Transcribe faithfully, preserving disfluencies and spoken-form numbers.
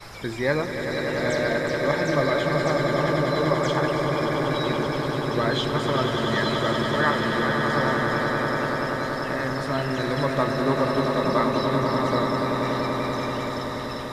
بزيادة الواحد ما بقاش مثلا الواحد ما بقاش عارف ما بقاش مثلا يعني بقى بيتفرج على فيديوهات مثلا مثلا اللي هم بتاع البلوجر دول كانوا بيعملوا مثلا